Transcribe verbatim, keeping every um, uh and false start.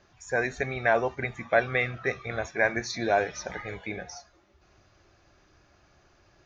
Se ha diseminado principalmente en las grandes ciudades argentinas.